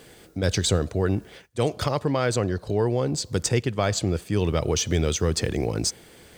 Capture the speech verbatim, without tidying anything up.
metrics are important. Don't compromise on your core ones, but take advice from the field about what should be in those rotating ones.